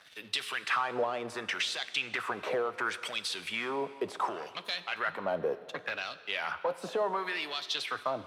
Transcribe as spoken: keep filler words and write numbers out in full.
different timelines intersecting, different characters' points of view. It's cool. Okay. I'd recommend it. Check that out. Yeah. What's the show or movie that you watch just for fun?